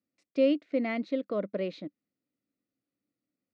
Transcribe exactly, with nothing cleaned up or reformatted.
State financial corporation.